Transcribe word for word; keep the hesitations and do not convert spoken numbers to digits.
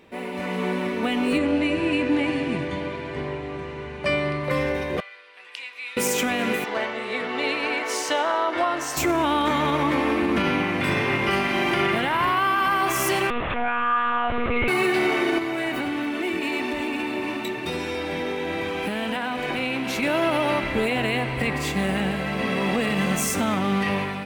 When you need me, give you strength when you need someone strong. And I'll sit around you even need me, and I'll paint your pretty picture with a song.